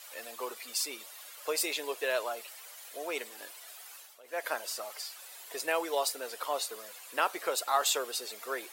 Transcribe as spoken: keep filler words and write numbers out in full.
and then go to P C. PlayStation looked at it like, well, wait a minute. Like, that kind of sucks. Because now we lost them as a customer. Not because our service isn't great.